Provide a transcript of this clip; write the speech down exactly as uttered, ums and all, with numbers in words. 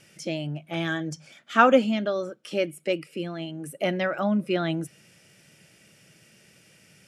and how to handle kids' big feelings and their own feelings.